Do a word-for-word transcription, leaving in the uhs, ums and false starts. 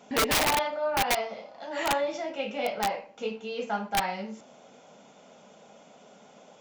ya I know right the foundation can get like cakey sometimes